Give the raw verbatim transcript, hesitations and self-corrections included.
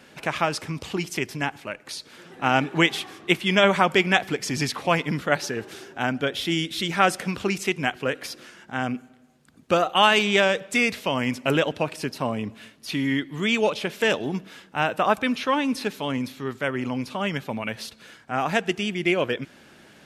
has completed Netflix, um, which, if you know how big Netflix is, is quite impressive. Um, but she, she has completed Netflix. Um, but I uh, did find a little pocket of time to rewatch a film uh, that I've been trying to find for a very long time, if I'm honest. Uh, I had the D V D of it.